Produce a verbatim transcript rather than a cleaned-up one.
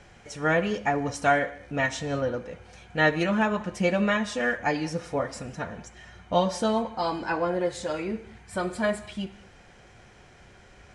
it's ready, I will start mashing a little bit. Now, if you don't have a potato masher, I use a fork sometimes. Also, um, I wanted to show you, sometimes people